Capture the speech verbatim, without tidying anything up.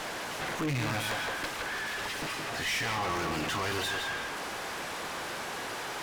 We have the shower room and toilet,